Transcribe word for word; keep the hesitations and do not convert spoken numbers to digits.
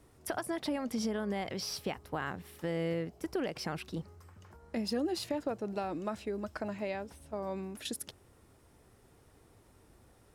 Co oznaczają te zielone światła w tytule książki? Zielone światła to dla Matthew McConaughey'a są wszystkie